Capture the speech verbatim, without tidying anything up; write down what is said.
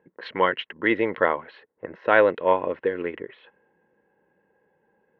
marched breathing prowess in silent awe of their leaders.